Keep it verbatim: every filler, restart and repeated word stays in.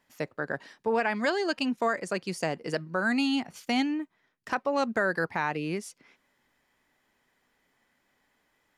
thick burger. But what I'm really looking for is, like you said, is a Bernie thin couple of burger patties.